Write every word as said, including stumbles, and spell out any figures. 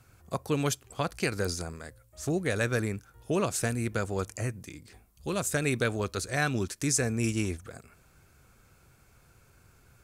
Akkor most hadd kérdezzem meg, Vogel Evelyn hol a fenébe volt eddig? Hol a fenébe volt az elmúlt tizennégy évben?